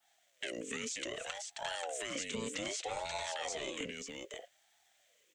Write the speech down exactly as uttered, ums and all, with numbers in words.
Investor. Investor. Investor. Investor.